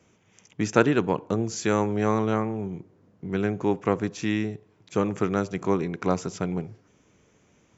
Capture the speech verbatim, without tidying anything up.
we studied about Ng Ser Miang Milenko Prvacki John Fearns Nicoll in the class assignment